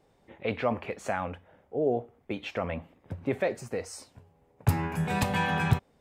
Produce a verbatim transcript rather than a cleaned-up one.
a drum kit sound or beat strumming. The effect is this.